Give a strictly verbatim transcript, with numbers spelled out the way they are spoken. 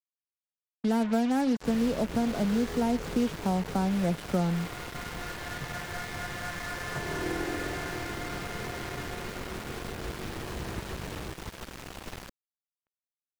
Laverna recently opened a new sliced fish hor fun restaurant.